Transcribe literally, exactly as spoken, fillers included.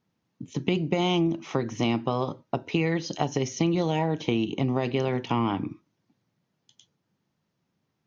The Big Bang, for example, appears as a singularity in regular time.